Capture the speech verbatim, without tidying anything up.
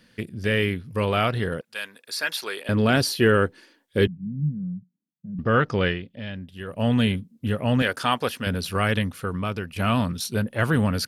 they roll out here, then essentially, unless you're a Berkeley and your only your only accomplishment is writing for Mother Jones, then everyone is